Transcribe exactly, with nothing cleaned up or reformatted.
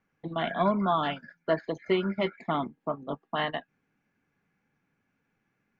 in my own mind that the thing had come from the planet.